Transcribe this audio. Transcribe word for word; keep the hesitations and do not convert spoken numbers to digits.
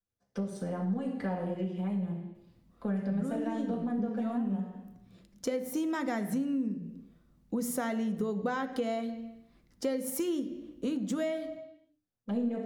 Todo era muy caro. Yo dije, ay no, con esto me saldrán dos mandos que no. Chelsea Magazine, Usali Dogba ke Chelsea, Ijwe. Ay no.